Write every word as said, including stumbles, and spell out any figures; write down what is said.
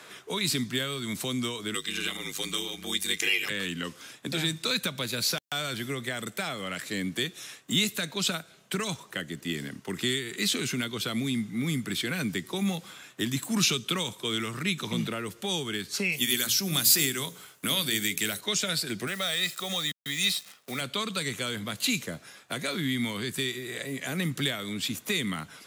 Hoy es empleado de un fondo, de lo que ellos llaman un fondo buitre, Greylock. Entonces, toda esta payasada yo creo que ha hartado a la gente y esta cosa trosca que tienen, porque eso es una cosa muy, muy impresionante, cómo el discurso trosco de los ricos contra los pobres sí. y de la suma cero, ¿no? De, de que las cosas, el problema es cómo dividís una torta que es cada vez más chica. Acá vivimos, este, han empleado un sistema